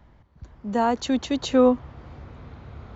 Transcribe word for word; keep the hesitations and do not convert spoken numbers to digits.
да чу чу чу